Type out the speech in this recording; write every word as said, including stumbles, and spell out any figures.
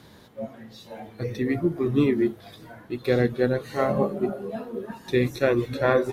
Ati “Ibihugu nk'ibi bigaragara nk'aho bitekanye kandi